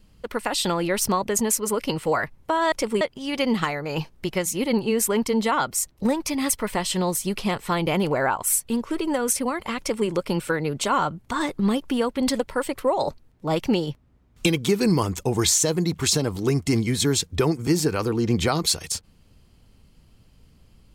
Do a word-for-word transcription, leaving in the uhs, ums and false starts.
The professional your small business was looking for. But if we, you didn't hire me because you didn't use LinkedIn Jobs. LinkedIn has professionals you can't find anywhere else, including those who aren't actively looking for a new job, but might be open to the perfect role, like me. In a given month, over seventy percent of LinkedIn users don't visit other leading job sites.